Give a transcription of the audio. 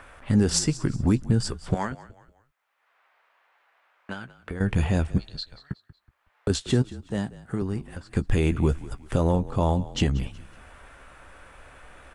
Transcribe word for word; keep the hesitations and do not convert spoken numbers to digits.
and the secret weakness of Florence not bear to have me discovered was just that early escapade with a fellow called Jimmy.